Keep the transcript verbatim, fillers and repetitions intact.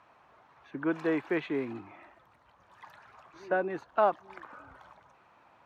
It's a good day fishing. Sun is up.